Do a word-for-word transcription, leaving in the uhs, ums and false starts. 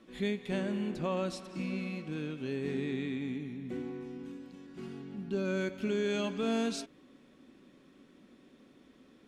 gekend hast iedereen. De kleur bestaat